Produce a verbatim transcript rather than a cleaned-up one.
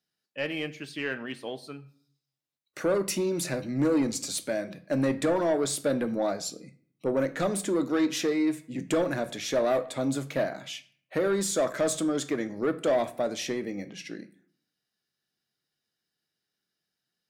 Any interest here in Reese Olson? Pro teams have millions to spend, and they don't always spend them wisely. But when it comes to a great shave, you don't have to shell out tons of cash. Harry's saw customers getting ripped off by the shaving industry.